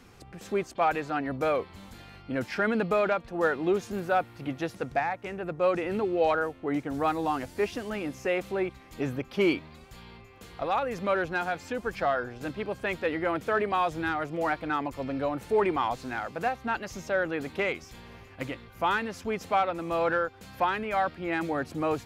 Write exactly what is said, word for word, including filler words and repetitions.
sweet spot is on your boat. You know, trimming the boat up to where it loosens up to get just the back end of the boat in the water where you can run along efficiently and safely is the key. A lot of these motors now have superchargers, and people think that you're going thirty miles an hour is more economical than going forty miles an hour, but that's not necessarily the case. Again, find the sweet spot on the motor, find the R P M where it's most